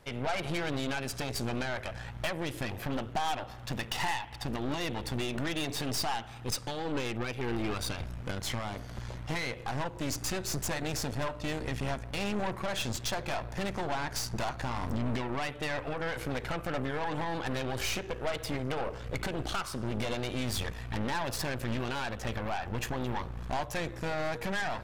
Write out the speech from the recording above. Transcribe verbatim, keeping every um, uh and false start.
Right here in the United States of America. Everything from the bottle to the cap to the label to the ingredients inside, it's all made right here in the U S A. That's right. Hey, I hope these tips and techniques have helped you. If you have any more questions, check out pinnacle wax dot com. You can go right there, order it from the comfort of your own home, and they will ship it right to your door. It couldn't possibly get any easier. And now it's time for you and I to take a ride. Which one you want? I'll take the Camaro.